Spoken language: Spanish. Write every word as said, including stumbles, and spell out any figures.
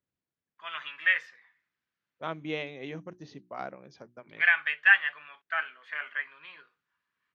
con los ingleses. También ellos participaron, exactamente. Gran Bretaña como tal, o sea, el Reino Unido.